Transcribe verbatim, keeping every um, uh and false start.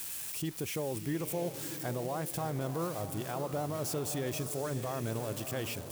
Keep the Shoals Beautiful, and a lifetime member of the Alabama Association for Environmental Education.